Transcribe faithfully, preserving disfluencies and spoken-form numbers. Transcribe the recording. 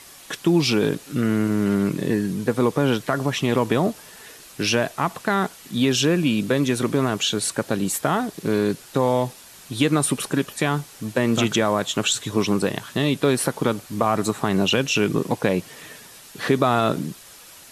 którzy mm, deweloperzy tak właśnie robią, że apka, jeżeli będzie zrobiona przez Catalysta, to jedna subskrypcja będzie tak. działać na wszystkich urządzeniach. Nie? I to jest akurat bardzo fajna rzecz, że okej, okay, chyba